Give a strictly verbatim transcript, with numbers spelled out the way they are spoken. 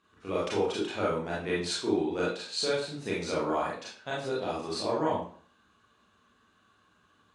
People are taught at home and in school that certain things are right and that others are wrong.